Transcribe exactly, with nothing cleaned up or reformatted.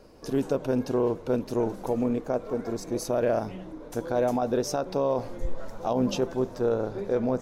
Mulțumită pentru, pentru comunicat, pentru scrisoarea pe care am adresat-o, au început uh, emoții.